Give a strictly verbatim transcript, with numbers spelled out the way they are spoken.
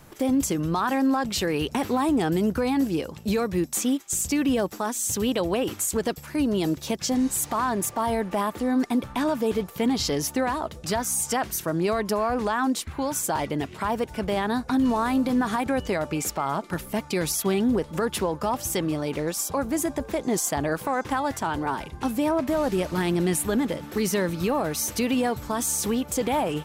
Into modern luxury at Langham in Grandview. Your boutique Studio Plus suite awaits with a premium kitchen, spa-inspired bathroom, and elevated finishes throughout. Just steps from your door, lounge poolside in a private cabana, unwind in the hydrotherapy spa, perfect your swing with virtual golf simulators, or visit the fitness center for a Peloton ride. Availability at Langham is limited. Reserve your Studio Plus suite today